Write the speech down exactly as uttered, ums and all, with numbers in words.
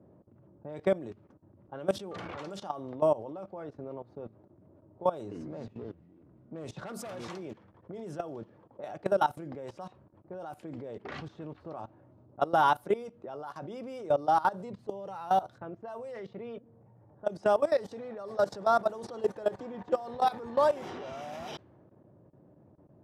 هي كملت. انا ماشي انا ماشي على الله والله. كويس ان انا وصلت. كويس ماشي ماشي. خمسة وعشرين. مين يزود؟ كده العفريت جاي صح؟ كده العفريت جاي. خش له بسرعه. يلا يا عفريت، يلا يا حبيبي، يلا عدي بسرعه. خمسة وعشرين خمسة وعشرين. يلا يا شباب هنوصل لل ثلاثين ان شاء الله. اعمل لايك.